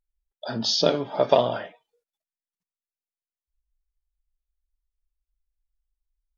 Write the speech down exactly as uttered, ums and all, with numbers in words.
And so have I.